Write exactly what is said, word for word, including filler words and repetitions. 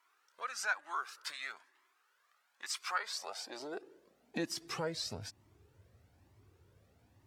What is that worth to you? It's priceless, isn't it? It's priceless.